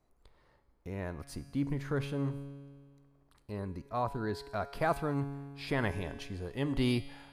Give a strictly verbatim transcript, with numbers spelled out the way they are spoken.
And let's see, Deep Nutrition. And the author is uh, Catherine Shanahan. She's an M D.